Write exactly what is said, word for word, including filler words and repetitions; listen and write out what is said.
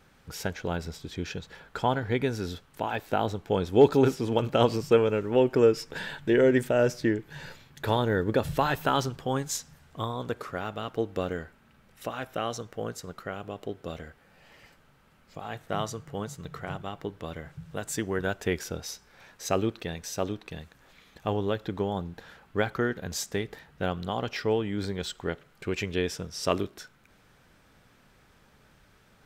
centralized institutions. Connor Higgins is five thousand points. Vocalist is one thousand seven hundred. Vocalist, they already passed you. Connor, we got five thousand points on the crabapple butter. five thousand points on the crabapple butter. five thousand points on the crabapple butter. Let's see where that takes us. Salute gang, salute gang. I would like to go on record and state that I'm not a troll using a script. Twitching Jason, salute.